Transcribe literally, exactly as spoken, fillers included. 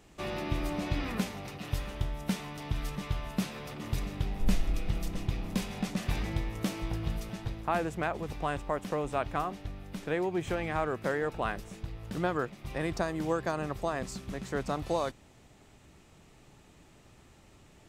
Hi, this is Matt with appliance parts pros dot com. Today we'll be showing you how to repair your appliance. Remember, anytime you work on an appliance, make sure it's unplugged.